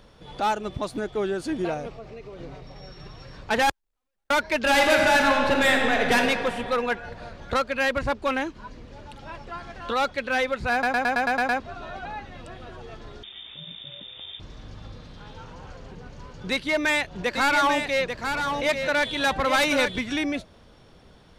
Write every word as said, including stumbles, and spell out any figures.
Car में फंसने की वजह से गिरा है। अच्छा, ट्रक के ड्राइवर साहब हैं, उनसे मैं, मैं जानने की कोशिश करूंगा। ट्रक के ड्राइवर साहब कौन है? ट्रक के ड्राइवर साहब, देखिए मैं दिखा रहा हूँ कि दिखा रहा हूँ एक तरह की लापरवाही है। बिजली मिस्त्री